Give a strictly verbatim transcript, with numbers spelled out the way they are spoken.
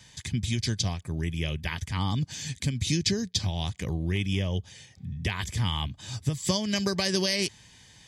computer talk radio dot com. computer talk radio dot com. The phone number, by the way,